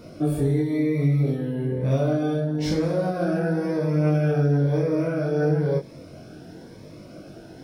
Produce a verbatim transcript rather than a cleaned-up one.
fear and dread.